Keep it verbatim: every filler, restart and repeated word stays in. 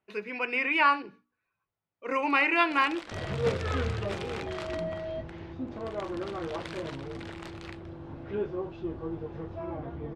หนังสือพิมพ์วันนี้หรือยังรู้ไหมเรื่องนั้น그 사람을 연락이 왔어요. 그래서 혹시 거기서